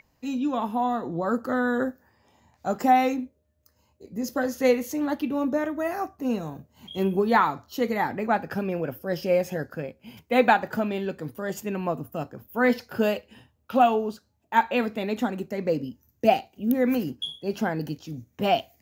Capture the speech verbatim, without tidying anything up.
You a hard worker, okay? This person said it seemed like you're doing better without them. And well, y'all, check it out. They about to come in with a fresh-ass haircut. They about to come in looking fresh than a motherfucker. Fresh cut, clothes, everything. They trying to get their baby back. You hear me? They trying to get you back.